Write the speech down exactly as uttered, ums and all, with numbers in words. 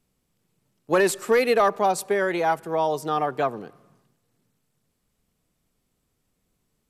What has created our prosperity, after all, is not our government.